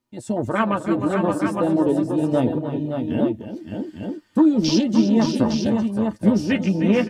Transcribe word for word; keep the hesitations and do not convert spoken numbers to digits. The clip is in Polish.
są w ramach jednego systemu religijnego. Tu już Żydzi nie chcą. Już Żydzi nie